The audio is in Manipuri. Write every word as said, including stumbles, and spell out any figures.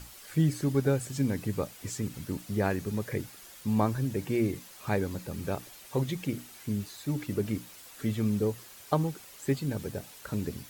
ꯐꯤ ꯁꯨꯕꯗ ꯁꯤꯖꯤꯟꯅꯈꯤꯕ ꯏꯁꯤꯡ ꯑꯗꯨ ꯌꯥꯔꯤꯕꯃꯈꯩ ꯃꯥꯡꯍꯟꯗꯒꯦ ꯍꯥꯏꯕ ꯃꯇꯝꯗ ꯍꯧꯖꯤꯛꯀꯤ ꯐꯤ ꯁꯨꯈꯤꯕꯒꯤ ꯐꯤꯖꯨꯝꯗꯣ ꯑꯃꯨꯛ ꯁꯤꯖꯤꯟꯅꯕꯗ ꯈꯪꯒꯅꯤ꯫